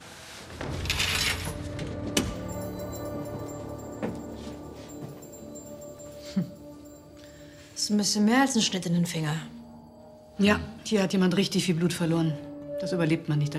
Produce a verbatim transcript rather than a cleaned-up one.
Hm. Das ist ein bisschen mehr als ein Schnitt in den Finger. Ja, hier hat jemand richtig viel Blut verloren. Das überlebt man nicht.